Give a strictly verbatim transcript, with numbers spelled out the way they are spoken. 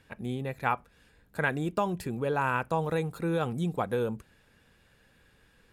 นี้นะครับขณะนี้ต้องถึงเวลาต้องเร่งเครื่องยิ่งกว่าเดิม